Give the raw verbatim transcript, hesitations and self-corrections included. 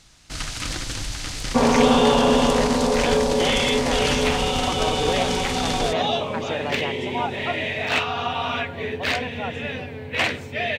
Azerbaycan.